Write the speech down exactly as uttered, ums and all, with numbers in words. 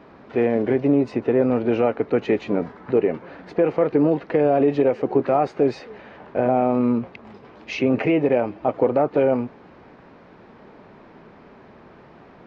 de grădiniții, terenuri de joacă, tot ceea ce ne dorim. Sper foarte mult că alegerea făcută astăzi um, și încrederea acordată